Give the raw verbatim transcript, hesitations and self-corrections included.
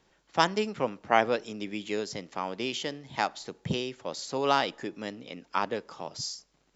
Funding from private individuals and foundations helps to pay for solar equipment and other costs.